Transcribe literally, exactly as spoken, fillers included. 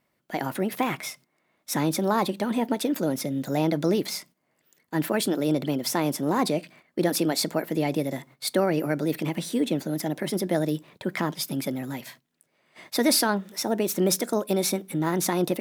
by offering facts. Science and logic don't have much influence in the land of beliefs. Unfortunately, in the domain of science and logic, we don't see much support for the idea that a story or a belief can have a huge influence on a person's ability to accomplish things in their life. So this song celebrates the mystical, innocent, and non-scientific